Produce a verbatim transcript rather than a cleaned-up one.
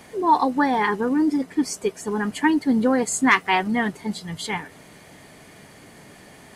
I'm well aware of a room's acoustics, so when I'm trying to enjoy a snack I have no intention of sharing.